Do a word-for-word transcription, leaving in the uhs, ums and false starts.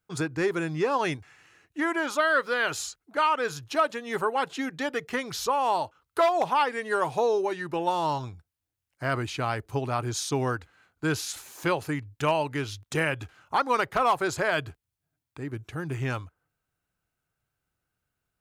at David and yelling, "You deserve this! God is judging you for what you did to King Saul! Go hide in your hole where you belong!" Abishai pulled out his sword. "This filthy dog is dead. I'm going to cut off his head." David turned to him.